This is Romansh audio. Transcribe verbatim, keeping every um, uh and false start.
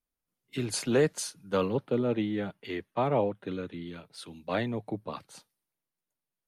Ils leds da l'hotellaria e parahotellaria sun bain occupats.